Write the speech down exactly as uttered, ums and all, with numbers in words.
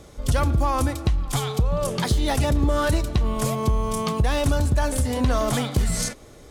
Jump on me, I see I get money, mm, diamonds dancing on me.